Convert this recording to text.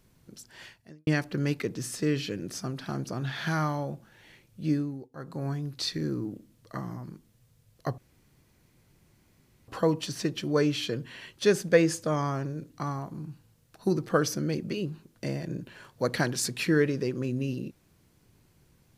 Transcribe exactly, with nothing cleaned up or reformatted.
And you have to make a decision sometimes on how you are going to um, approach a situation just based on um, who the person may be and what kind of security they may need.